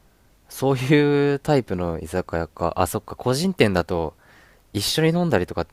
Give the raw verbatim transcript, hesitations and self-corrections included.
そういうタイプの居酒屋か。あ、そっか、個人店だと一緒に飲んだりとか